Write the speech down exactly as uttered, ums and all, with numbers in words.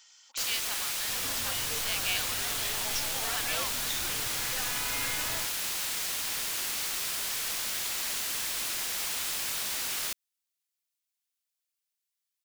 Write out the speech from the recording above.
북시에서만은 전 세계 언론을 충돌하며